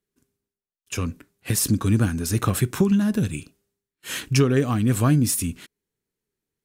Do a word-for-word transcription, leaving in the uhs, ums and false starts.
چون حس میکنی به اندازه کافی پول نداری. جلوی آینه وای میستی